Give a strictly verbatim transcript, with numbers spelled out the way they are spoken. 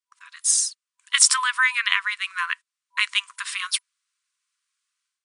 that it's it's delivering and everything that I think the fans